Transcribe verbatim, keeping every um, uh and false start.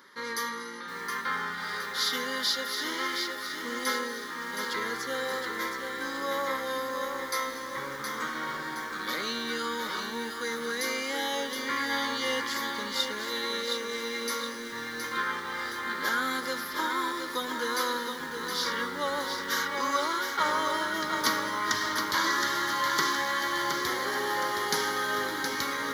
是谁非要抉择？没有后悔，为爱日夜去跟随。那个发光的是我。